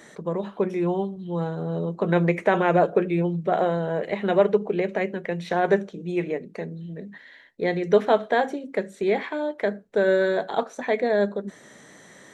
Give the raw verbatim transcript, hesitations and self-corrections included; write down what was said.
كنت بروح كل يوم، وكنا بنجتمع بقى كل يوم بقى. احنا برضو الكلية بتاعتنا ما كانش عدد كبير يعني، كان يعني الدفعة بتاعتي كانت سياحة، كانت آه، أقصى حاجة كنا